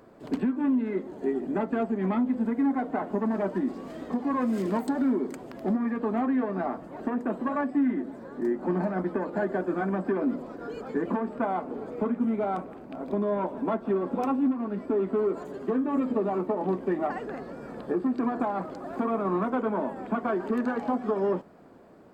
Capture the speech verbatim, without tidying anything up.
十分に夏休み満喫できなかった子どもたち、心に残る思い出となるような、そうした素晴らしいこの花火と大会となりますように、こうした取り組みがこの町を素晴らしいものにしていく原動力となると思っています。そしてまたコロナの中でも社会経済活動を